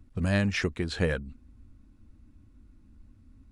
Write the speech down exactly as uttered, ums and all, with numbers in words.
The man shook his head.